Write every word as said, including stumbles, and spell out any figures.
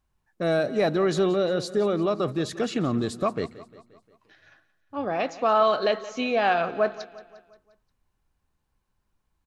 Uh, yeah, there is a, uh, still a lot of discussion on this topic. All right, well, let's see uh, what